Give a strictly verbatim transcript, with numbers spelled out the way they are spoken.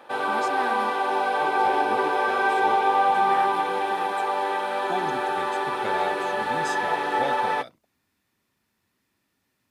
Mais nada. Ok, muito bem. Com os documentos preparados, o inicial volta ao banco.